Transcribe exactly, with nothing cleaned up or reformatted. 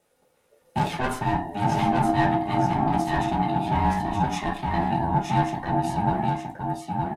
Ich hoffe, wir sehen uns damit, wir sehen uns verständlich, Herr Kommission, Kommission, Kommission.